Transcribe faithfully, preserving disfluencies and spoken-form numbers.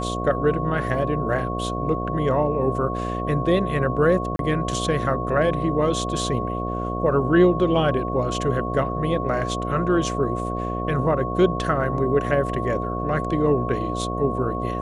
got rid of my hat in wraps, looked me all over, and then in a breath began to say how glad he was to see me, what a real delight it was to have got me at last under his roof, and what a good time we would have together, like the old days over again.